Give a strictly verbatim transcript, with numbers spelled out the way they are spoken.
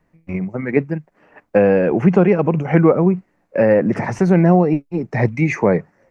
مهم جدا. آه وفي طريقه برضو حلوه قوي، آه لتحسسه ان هو ايه، تهديه شويه.